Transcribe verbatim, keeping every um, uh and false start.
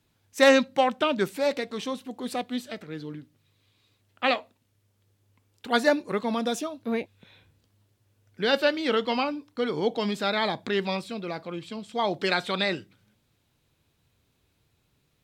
C'est important de faire quelque chose pour que ça puisse être résolu. Alors, troisième recommandation. Oui. Le F M I recommande que le Haut Commissariat à la prévention de la corruption soit opérationnel.